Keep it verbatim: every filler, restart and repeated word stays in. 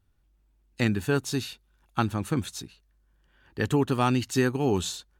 Ende vierzig, Anfang fünfzig. Der Tote war nicht sehr groß,